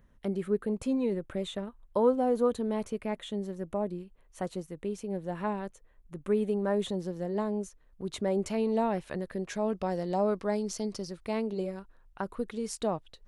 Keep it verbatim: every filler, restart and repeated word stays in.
And if we continue the pressure, all those automatic actions of the body, such as the beating of the heart, the breathing motions of the lungs, which maintain life and are controlled by the lower brain centers of ganglia, are quickly stopped.